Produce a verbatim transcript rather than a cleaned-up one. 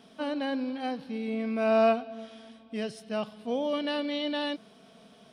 أثيما يستخفون من